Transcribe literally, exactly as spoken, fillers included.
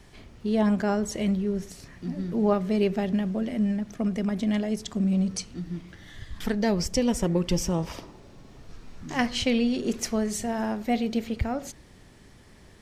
young girls and youth mm-hmm. who are very vulnerable and from the marginalized community. Mm-hmm. Firdaus, tell us about yourself. Actually, it was uh, very difficult.